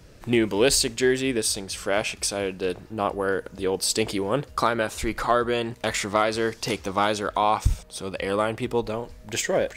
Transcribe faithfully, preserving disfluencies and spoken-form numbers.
New ballistic jersey. This thing's fresh. Excited to not wear the old stinky one. Climb F three carbon, extra visor. Take the visor off so the airline people don't destroy it.